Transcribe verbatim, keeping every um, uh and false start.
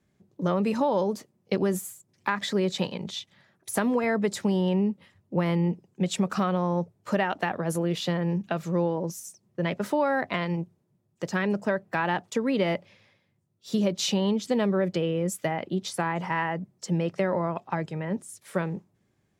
lo and behold, it was actually a change. Somewhere between when Mitch McConnell put out that resolution of rules the night before and the time the clerk got up to read it, he had changed the number of days that each side had to make their oral arguments from